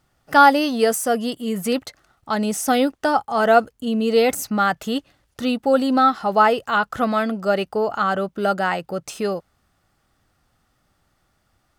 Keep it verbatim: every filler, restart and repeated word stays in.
ले यसअघि इजिप्ट अनि संयुक्त अरब इमिरेट्समाथि त्रिपोलीमा हवाई आक्रमण गरेको आरोप लगाएको थियो।